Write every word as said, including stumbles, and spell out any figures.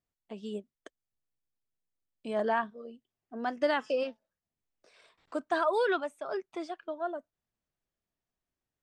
اكيد. يا لهوي. امال طلع في ايه؟ كنت هقوله بس قلت شكله غلط.